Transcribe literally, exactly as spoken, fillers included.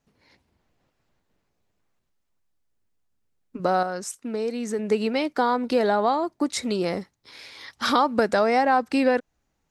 बस मेरी जिंदगी में काम के अलावा कुछ नहीं है। आप बताओ यार, आपकी वर्क